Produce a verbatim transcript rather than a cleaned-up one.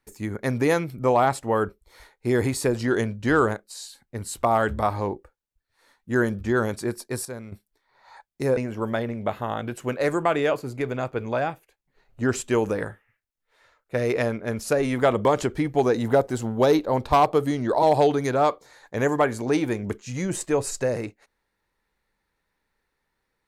with you. And then the last word here, he says, your endurance inspired by hope. Your endurance, it's it's an it means remaining behind. It's when everybody else has given up and left, you're still there. Okay, and, and say you've got a bunch of people that you've got this weight on top of you and you're all holding it up and everybody's leaving, but you still stay.